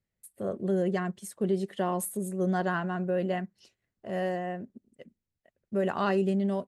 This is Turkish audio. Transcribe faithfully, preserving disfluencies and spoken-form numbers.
hastalığı, yani psikolojik rahatsızlığına rağmen böyle e, böyle ailenin o